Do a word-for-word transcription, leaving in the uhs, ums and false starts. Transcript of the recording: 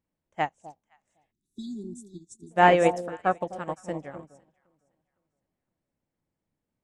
Test. Evaluates for carpal tunnel syndrome.